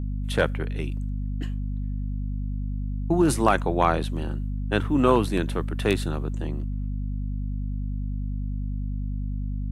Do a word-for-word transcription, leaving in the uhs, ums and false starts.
Chapter eight. Who is like a wise man, and who knows the interpretation of a thing?